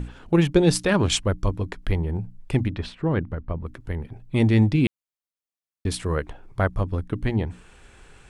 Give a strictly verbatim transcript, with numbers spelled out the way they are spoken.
What has been established by public opinion can be destroyed by public opinion, and indeed destroyed by public opinion.